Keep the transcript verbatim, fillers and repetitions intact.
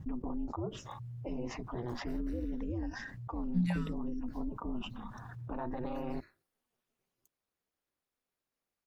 hidropónicos eh, se pueden hacer virguerías con cultivos hidropónicos para tener